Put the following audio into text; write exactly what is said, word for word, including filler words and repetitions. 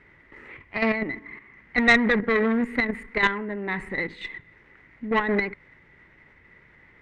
And, and then the balloon sends down the message, one